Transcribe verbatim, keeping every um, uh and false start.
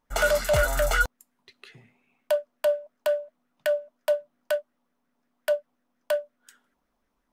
decay.